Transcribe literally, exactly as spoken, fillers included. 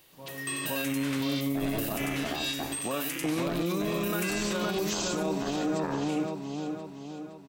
وإن مسه الشر